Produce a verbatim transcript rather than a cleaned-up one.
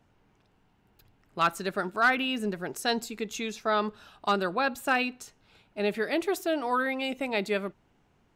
Lots of different varieties and different scents you could choose from on their website. And if you're interested in ordering anything, I do have a